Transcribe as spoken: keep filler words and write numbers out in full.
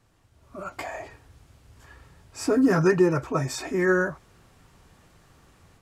Okay. So yeah, they did a place here.